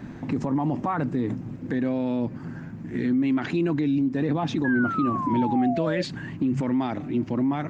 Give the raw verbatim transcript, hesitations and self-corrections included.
que formamos parte, pero eh, me imagino que el interés básico, me imagino, me lo comentó, es informar, informar